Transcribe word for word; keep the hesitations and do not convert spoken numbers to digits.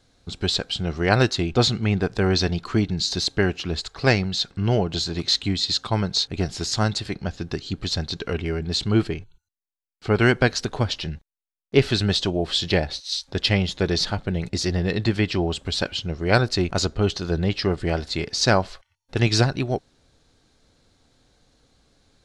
perception of reality doesn't mean that there is any credence to spiritualist claims, nor does it excuse his comments against the scientific method that he presented earlier in this movie. Further, it begs the question, if, as Mister Wolf suggests, the change that is happening is in an individual's perception of reality as opposed to the nature of reality itself, then exactly what